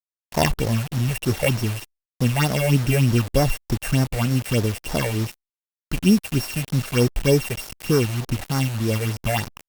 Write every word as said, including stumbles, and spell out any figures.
Hawthorne and Mister Hedges were not only doing their best to trample on each other's toes, but each was seeking for a place of security behind the other's back.